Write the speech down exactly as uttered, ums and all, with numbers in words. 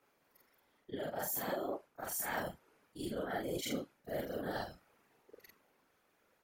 Lo pasado, pasado, y lo mal hecho, perdonado.